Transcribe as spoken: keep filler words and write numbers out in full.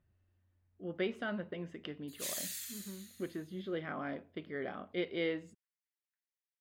Well, based on the things that give me joy, mm-hmm. which is usually how I figure it out, it is